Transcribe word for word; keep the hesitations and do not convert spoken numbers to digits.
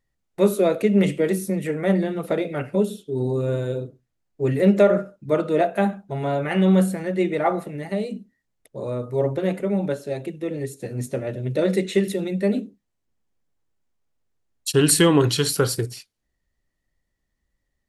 بص، هو اكيد مش باريس سان جيرمان لانه فريق منحوس و... والانتر برضو لا، هما مع ان هما السنه دي بيلعبوا في النهائي وربنا يكرمهم، بس اكيد دول نست... نستبعدهم. انت قلت تشيلسي ومين تاني؟ تشيلسي ومانشستر سيتي.